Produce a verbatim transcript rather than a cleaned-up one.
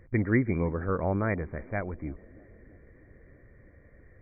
Been grieving over her all night as I sat with you.